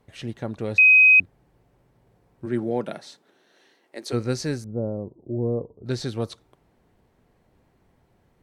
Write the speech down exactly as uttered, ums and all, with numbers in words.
actually come to us, reward us. And so this is the wo- this is what's